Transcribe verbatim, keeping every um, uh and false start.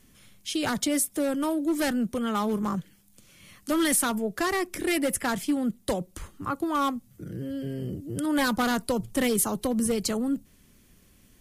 și acest nou guvern până la urmă. Domnule Savo, care credeți că ar fi un top? Acum, nu neapărat top trei sau top zece, un